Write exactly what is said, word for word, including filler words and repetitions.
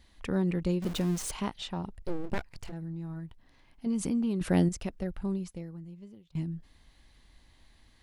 under David Jones's hat shop in the Buck Tavern Yard, and his Indian friends kept their ponies there when they visited him.